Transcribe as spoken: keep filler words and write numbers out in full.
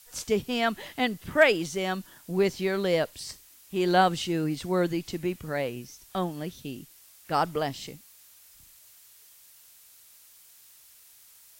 to him and praise him with your lips. He loves you. He's worthy to be praised. Only he. God bless you.